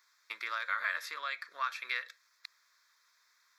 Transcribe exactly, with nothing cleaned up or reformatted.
and be like, all right, I feel like watching it.